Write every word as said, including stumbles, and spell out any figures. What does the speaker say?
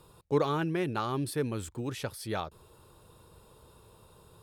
قرآن میں نام سے مذکور شخصیات